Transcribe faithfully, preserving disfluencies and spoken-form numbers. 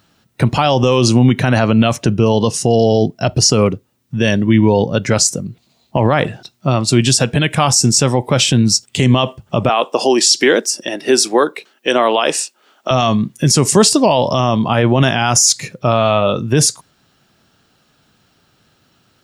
compile those. And when we kind of have enough to build a full episode, then we will address them. All right. Um, so we just had Pentecost, and several questions came up about the Holy Spirit and his work in our life. Um, and so first of all, um, I want to ask uh, this